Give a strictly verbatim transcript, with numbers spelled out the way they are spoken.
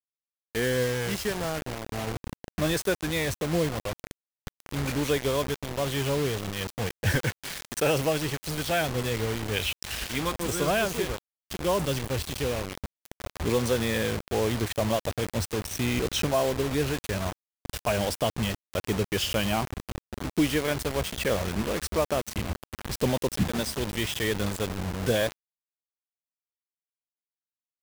No niestety nie jest to mój motor. Im dłużej go robię, tym bardziej żałuję, że nie jest mój. I coraz bardziej się przyzwyczajam do niego i wiesz, zastanawiam się, czy go oddać właścicielowi. Urządzenie po iluś tam latach rekonstrukcji otrzymało drugie życie. No. Trwają ostatnie takie dopieszczenia i pójdzie w ręce właściciela do eksploatacji. No. Jest to motocykl N S U dwieście jeden Z D